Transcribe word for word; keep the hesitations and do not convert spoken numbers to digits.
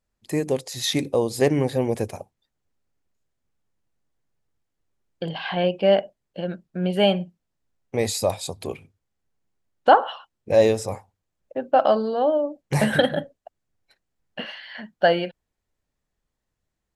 تقدر تشيل أوزان من غير ما تتعب. الحاجة أم، ميزان. ماشي صح، شطور. صح. أيوة صح. إيه ده، الله. طيب.